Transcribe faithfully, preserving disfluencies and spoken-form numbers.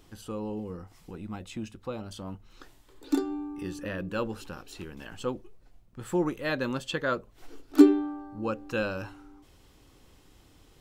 a solo or what you might choose to play on a song is add double stops here and there. So before we add them, let's check out what uh,